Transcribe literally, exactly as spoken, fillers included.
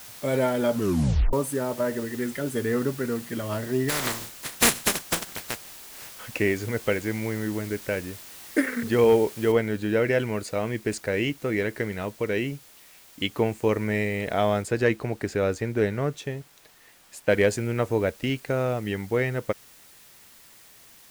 para la ósea, para que me crezca el cerebro, pero que la barriga no. Que eso me parece muy muy buen detalle. Yo, yo bueno, yo ya habría almorzado mi pescadito, hubiera caminado por ahí, y conforme avanza ya y como que se va haciendo de noche, estaría haciendo una fogatica bien buena para